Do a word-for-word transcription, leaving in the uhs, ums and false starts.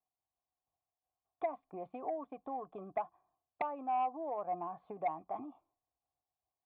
Käskyesi uusi tulkinta painaa vuorena sydäntäni.